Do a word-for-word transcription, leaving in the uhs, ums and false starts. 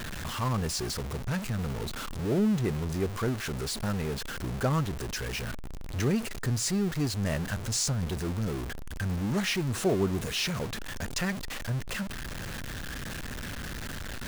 The harnesses of the pack animals warned him of the approach of the Spaniards who guarded the treasure. Drake concealed his men at the side of the road, and rushing forward with a shout, attacked and captured.